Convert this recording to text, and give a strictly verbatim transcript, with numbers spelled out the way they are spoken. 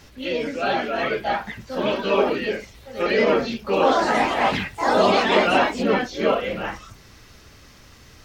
イエスは言われた。その通りです。それを実行しなさい。そうすれば命を得ます。